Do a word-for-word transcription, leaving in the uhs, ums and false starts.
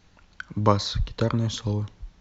бас гитарное соло